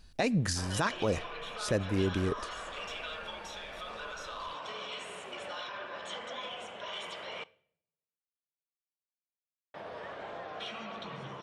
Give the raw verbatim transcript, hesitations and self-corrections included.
Exactly, said the idiot.